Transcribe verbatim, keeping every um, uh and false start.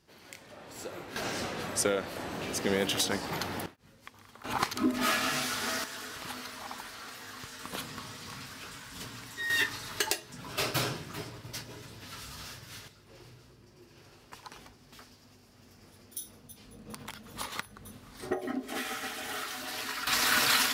So it's gonna be interesting.